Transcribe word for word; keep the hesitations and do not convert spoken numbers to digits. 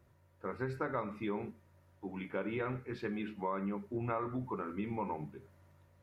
Tras esta canción, publicarían ese mismo año un álbum con el mismo nombre.